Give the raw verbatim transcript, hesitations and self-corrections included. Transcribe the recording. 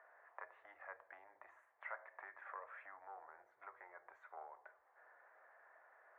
that he had been distracted for a few moments looking at the sword.